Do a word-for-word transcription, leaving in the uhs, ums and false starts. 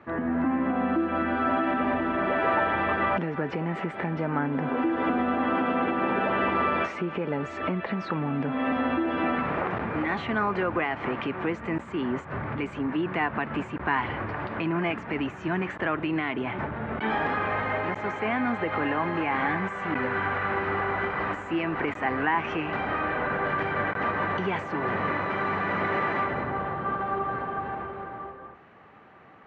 Las ballenas están llamando. Síguelas, entra en su mundo. National Geographic y Pristine Seas les invita a participar en una expedición extraordinaria. Los océanos de Colombia han sido siempre salvaje y azul.